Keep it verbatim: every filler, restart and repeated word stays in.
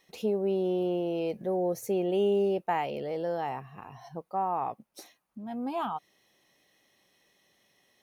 ทีวี ดูซีรีส์ไปเรื่อย ๆ อะค่ะ แล้วก็ มันไม่อยาก